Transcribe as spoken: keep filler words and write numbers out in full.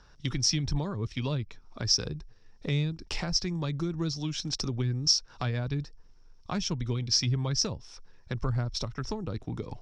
You can see him tomorrow if you like, I said, and, casting my good resolutions to the winds, I added, I shall be going to see him myself, and perhaps Doctor Thorndyke will go.